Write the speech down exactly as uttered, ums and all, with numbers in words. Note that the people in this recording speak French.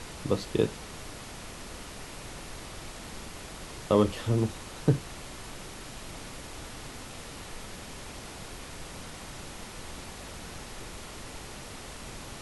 Basket. Ah ouais, carrément.